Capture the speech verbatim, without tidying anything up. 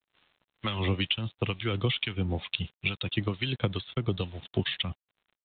Mężowi często robiła gorzkie wymówki, że takiego wilka do swego domu wpuszcza.